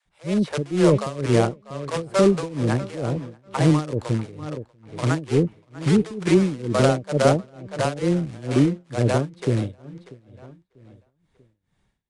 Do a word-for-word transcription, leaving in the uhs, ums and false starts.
ᱪᱷᱟᱹᱵᱤᱭ ᱟᱠᱟᱫ ᱨᱮᱭᱟᱜ ᱠᱚᱞ ᱫᱚ ᱢᱮᱱᱟᱜᱼᱟ ᱟᱭᱢᱟ ᱨᱚᱠᱚᱢ ᱜᱮ ᱚᱱᱟ ᱜᱮ ᱤᱭᱩᱴᱩᱵᱽ ᱨᱤᱧ ᱧᱮᱞ ᱵᱟᱲᱟ ᱟᱠᱟᱫᱟ ᱫᱟᱨᱮ ᱱᱟᱹᱲᱤ ᱜᱟᱡᱟᱲ ᱪᱮᱬᱮ